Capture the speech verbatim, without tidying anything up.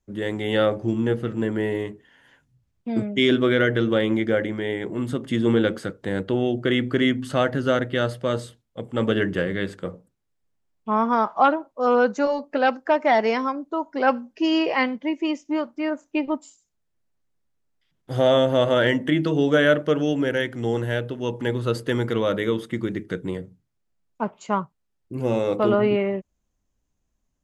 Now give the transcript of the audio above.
जाएंगे, या घूमने फिरने में हम्म। तेल वगैरह डलवाएंगे गाड़ी में, उन सब चीज़ों में लग सकते हैं। तो करीब करीब साठ हजार के आसपास अपना बजट जाएगा इसका। हाँ हाँ। और अ, जो क्लब का कह रहे हैं हम, तो क्लब की एंट्री फीस भी होती है उसकी कुछ? हाँ हाँ हाँ, एंट्री तो होगा यार, पर वो मेरा एक नोन है तो वो अपने को सस्ते में करवा देगा, उसकी कोई दिक्कत नहीं है। अच्छा। हाँ तो चलो ये।